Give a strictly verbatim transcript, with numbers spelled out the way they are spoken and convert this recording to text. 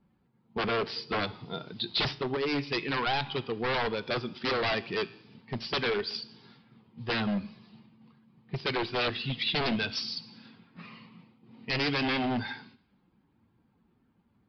whether it's the, uh, j just the ways they interact with the world that doesn't feel like it considers them, considers their humanness. And even in